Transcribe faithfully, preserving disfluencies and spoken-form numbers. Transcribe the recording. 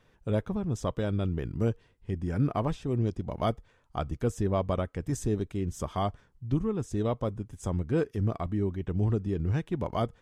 රැකවරණ සපයන්නන් මෙන්ම හෙදියන් අවශ්‍ය වනු ඇති බවත් අධික සේවා බරක් ඇති සේවකයින් සහ දුර්වල සේවා පද්ධති සමග එම අභියෝගයට මුහුණ දිය නොහැකි බවත්